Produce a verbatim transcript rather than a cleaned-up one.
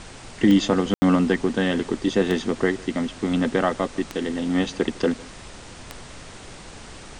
Riisalu sõnul on tegu täielikult iseseisva projektiga, mis põhineb erakapitalil ja investoritel.